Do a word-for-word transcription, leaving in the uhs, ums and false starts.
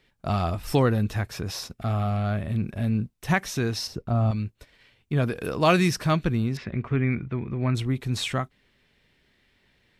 uh, Florida and Texas. Uh, and, and Texas, um, you know, the, a lot of these companies, including the, the ones Reconstruct,